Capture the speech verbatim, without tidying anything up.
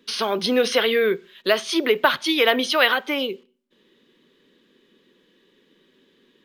Sans dino sérieux, la cible est partie et la mission est ratée.